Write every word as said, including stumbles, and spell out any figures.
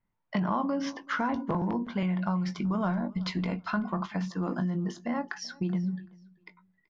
In August, Pride Bowl played at Augustivilla, a two-day punk rock festival in Lindesberg, Sweden.